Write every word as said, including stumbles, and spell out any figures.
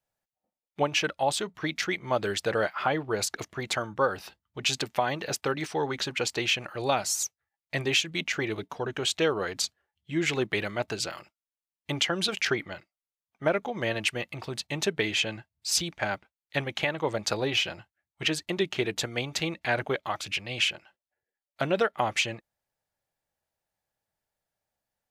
One should also pre-treat mothers that are at high risk of preterm birth, which is defined as thirty-four weeks of gestation or less, and they should be treated with corticosteroids, usually betamethasone. In terms of treatment, medical management includes intubation, C PAP, and mechanical ventilation, which is indicated to maintain adequate oxygenation. Another option